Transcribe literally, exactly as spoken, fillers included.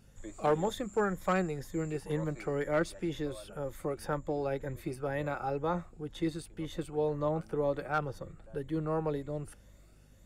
Our most important findings during this inventory are species, uh, for example, like Amphisbaena alba, which is a species well known throughout the Amazon, that you normally don't